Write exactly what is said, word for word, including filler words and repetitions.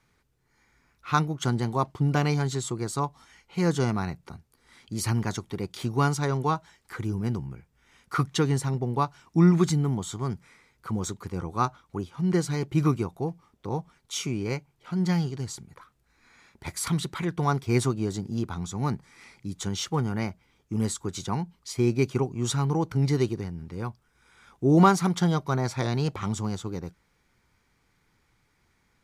한국 전쟁과 분단의 현실 속에서 헤어져야만 했던 이산 가족들의 기구한 사연과 그리움의 눈물, 극적인 상봉과 울부짖는 모습은 그 모습 그대로가 우리 현대사의 비극이었고 또 치유의 현장이기도 했습니다. 백삼십팔 일 동안 계속 이어진 이 방송은 이천십오 년에 유네스코 지정 세계기록 유산으로 등재되기도 했는데요. 오만 삼천여 건의 사연이 방송에 소개됐고